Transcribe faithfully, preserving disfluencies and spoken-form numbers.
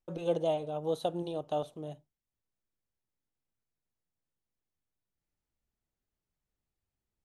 बिगड़ जाएगा, वो सब नहीं होता उसमें।